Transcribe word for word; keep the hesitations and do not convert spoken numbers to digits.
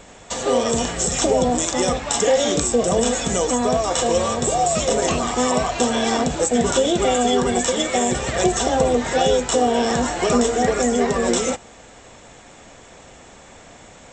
Let's go and play for